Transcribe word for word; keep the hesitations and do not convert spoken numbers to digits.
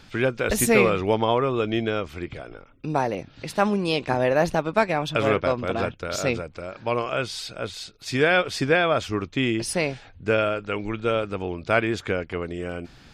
Pero ya te has citado sí. las guamaura de nina africana. Vale. Esta muñeca, ¿verdad? Esta pepa que vamos a és poder pepa, comprar. Exacte, sí. exacte. Bueno, es, es, si idea, si idea va sortir sí. d'un grup de, de voluntaris que, que venien